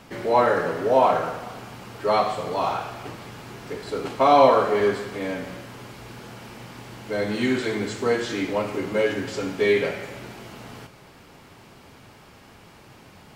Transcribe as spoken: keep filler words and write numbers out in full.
Require the water drops a lot. Okay, so the power is in then using the spreadsheet once we've measured some data.